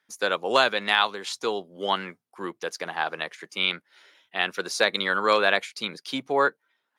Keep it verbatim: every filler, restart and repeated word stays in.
instead of eleven. Now there's still one group that's going to have an extra team. And for the second year in a row, that extra team is Keyport.